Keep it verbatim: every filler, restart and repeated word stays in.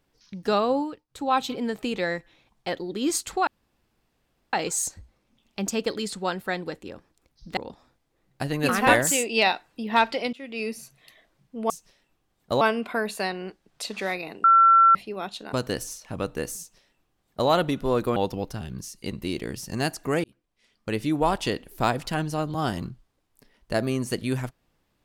go to watch it in the theater at least twice and take at least one friend with you. That's cool. I think that's you fair. Have to, yeah, you have to introduce one, one person to Dragon if you watch it. How about this? How about this? A lot of people are going multiple times in theaters, and that's great. But if you watch it five times online, that means that you have